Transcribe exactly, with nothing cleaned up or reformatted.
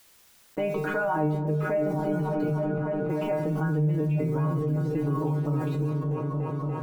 They decried the present dynasty and kept them under military rule and civil authority.